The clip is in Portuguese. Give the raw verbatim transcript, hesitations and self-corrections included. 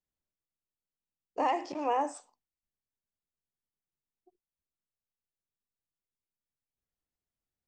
Ai, que massa.